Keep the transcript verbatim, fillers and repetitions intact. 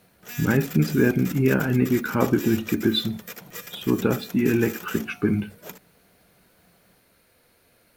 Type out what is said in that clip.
Meistens werden eher einige Kabel durchgebissen, so dass die Elektrik spinnt.